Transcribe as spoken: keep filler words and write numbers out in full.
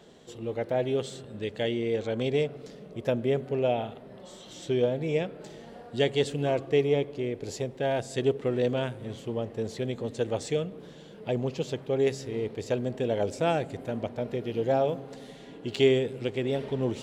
Los locatarios de calle Ramírez y también por la ciudadanía, ya que es una arteria que presenta serios problemas en su mantención y conservación. Hay muchos sectores, especialmente de la calzada, que están bastante deteriorados y que requerían con urgencia